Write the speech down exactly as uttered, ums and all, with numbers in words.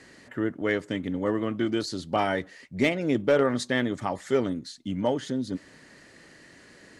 accurate way of thinking. The way we're going to do this is by gaining a better understanding of how feelings, emotions, and